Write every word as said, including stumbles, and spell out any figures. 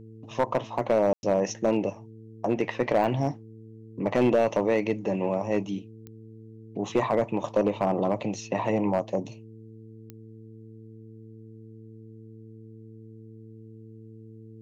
بفكر في حاجة زي أيسلندا. عندك فكرة عنها؟ المكان ده طبيعي جدا وهادي، وفيه حاجات مختلفة عن الأماكن السياحية المعتادة.